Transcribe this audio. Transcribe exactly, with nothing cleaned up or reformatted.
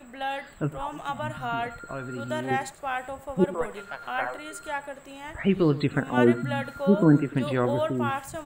blood from our heart to the rest part of our body. Arteries क्या करती हैं? People of different ages, people in different geographies,